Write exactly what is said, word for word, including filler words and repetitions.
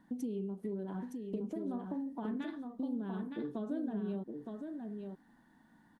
thì mặc dù là kiến thức nó không quá nặng nhưng mà cũng có rất là nhiều cũng có rất là nhiều